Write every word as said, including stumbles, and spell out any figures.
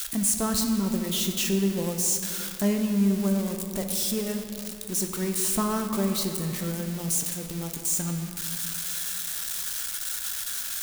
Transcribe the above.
And Spartan mother as she truly was, I only knew well that here was a grief far greater than her own loss of her beloved son.